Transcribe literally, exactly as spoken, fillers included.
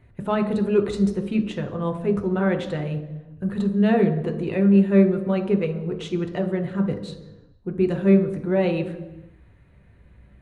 If I could have looked into the future on our fatal marriage day, and could have known that the only home of my giving which she would ever inhabit would be the home of the grave.